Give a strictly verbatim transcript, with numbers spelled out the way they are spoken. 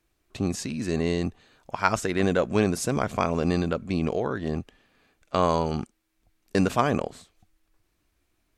season, and Ohio State ended up winning the semifinal and ended up beating Oregon um, in the finals.